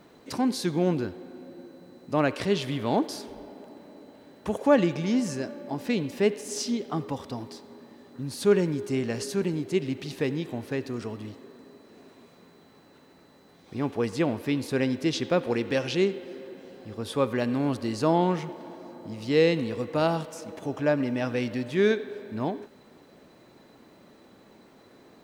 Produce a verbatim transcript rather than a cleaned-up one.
trente secondes dans la crèche vivante. Pourquoi l'Église en fait une fête si importante? Une solennité, la solennité de l'Épiphanie qu'on fête aujourd'hui. Et on pourrait se dire, on fait une solennité, je ne sais pas, pour les bergers. Ils reçoivent l'annonce des anges, ils viennent, ils repartent, ils proclament les merveilles de Dieu. Non.